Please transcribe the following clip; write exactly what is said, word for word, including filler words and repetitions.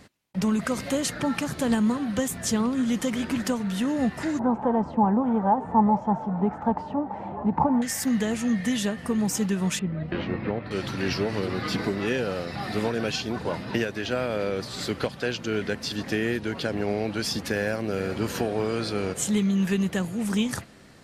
Dans le cortège, pancarte à la main, Bastien, il est agriculteur bio en cours d'installation à Loiras, un ancien site d'extraction. Les premiers sondages ont déjà commencé devant chez lui. Je plante euh, tous les jours euh, le petit pommier euh, devant les machines, quoi. Et il y a déjà euh, ce cortège de, d'activités, de camions, de citernes, de foreuses. Si les mines venaient à rouvrir,